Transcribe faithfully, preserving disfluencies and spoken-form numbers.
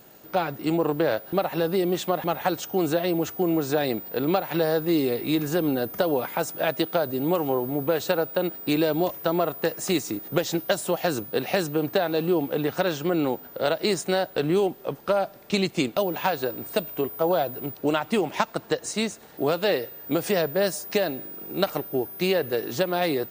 قاعد يمر بها. المرحله هذه مش مرحله شكون زعيم وشكون مش زعيم، المرحله هذه يلزمنا توا حسب اعتقادي نمرمر مباشره الى مؤتمر تاسيسي باش ناسوا حزب. الحزب نتاعنا اليوم اللي خرج منه رئيسنا اليوم بقى كليتين، اول حاجه نثبتوا القواعد ونعطيهم حق التاسيس، وهذا ما فيها باس كان نخلقوا قياده جماعيه